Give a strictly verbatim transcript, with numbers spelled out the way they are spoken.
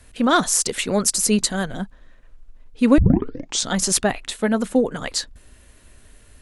He must, if she wants to see Turner. He won't, I suspect, for another fortnight.